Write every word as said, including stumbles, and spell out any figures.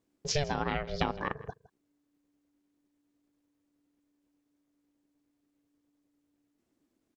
其实还是比较难的。